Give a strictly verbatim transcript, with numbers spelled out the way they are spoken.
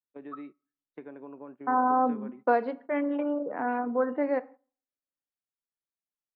যদি সেখানে কোনো কন্ট্রিবিউট করতে পারি। বাজেট ফ্রেন্ডলি বলতে গেলে